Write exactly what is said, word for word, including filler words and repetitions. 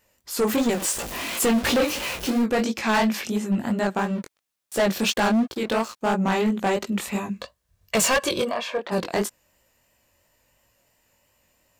So wie jetzt. Sein Blick ging über die kahlen Fliesen an der Wand. Sein Verstand jedoch war meilenweit entfernt. Es hatte ihn erschüttert, als